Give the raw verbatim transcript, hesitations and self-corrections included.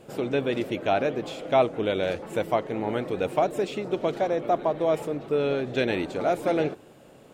De verificare, deci calculele se fac în momentul de față și după care etapa a doua sunt genericele. Astfel